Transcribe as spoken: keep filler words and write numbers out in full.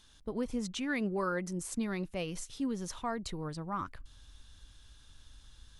but with his jeering words and sneering face, he was as hard to her as a rock.